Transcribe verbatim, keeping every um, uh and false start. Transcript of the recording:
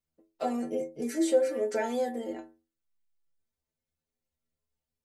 嗯，你你是学什么专业的呀？